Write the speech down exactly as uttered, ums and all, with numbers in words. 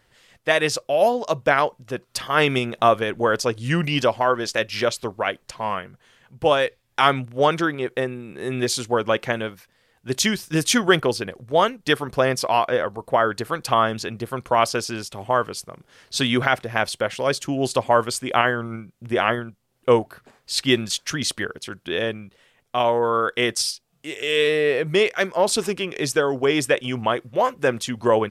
that is all about the timing of it, where it's like you need to harvest at just the right time. But I'm wondering if, and, and this is where like kind of the two the two wrinkles in it. One, different plants require different times and different processes to harvest them. So you have to have specialized tools to harvest the iron the iron oak skins tree spirits, or and or it's. It may, I'm also thinking, is there ways that you might want them to grow in